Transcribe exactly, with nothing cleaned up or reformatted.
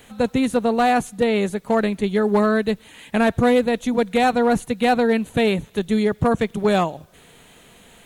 that these are the last days according to your word, and I pray that you would gather us together in faith to do your perfect will.